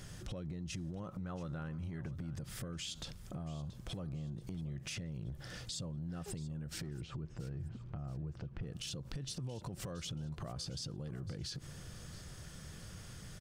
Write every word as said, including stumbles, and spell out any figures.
plugins, you want Melodyne here to be the first uh, plugin in your chain, so nothing interferes with the uh, with the pitch. So pitch the vocal first and then process it later, basically.